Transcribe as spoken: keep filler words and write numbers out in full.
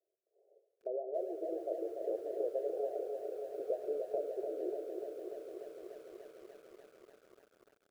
Mae angen i ddyn hefyd dod yn ddod yn y gwaith i ddechrau ffordd i ddyn.